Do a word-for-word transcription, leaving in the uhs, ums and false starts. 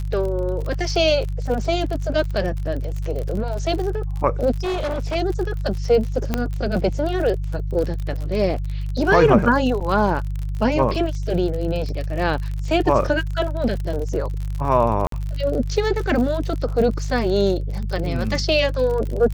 と、私、その生物学科だったんですけれども、生物学はい。うち、あの、生物学科と生物科学科が別にある学校だったので、いわゆるはいはいはい。バイオは、バイオはい。ケミストリーのイメージだから、生物はい。科学科の方だったんですよ。ああ。で、うちはだからもうちょっと古臭い、なんかね、うん。私、あの、ど